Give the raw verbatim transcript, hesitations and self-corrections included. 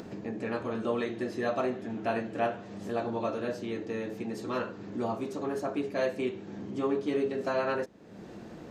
entrena con el doble de intensidad para intentar entrar en la convocatoria el siguiente fin de semana. ¿Los has visto con esa pizca de decir, yo me quiero intentar ganar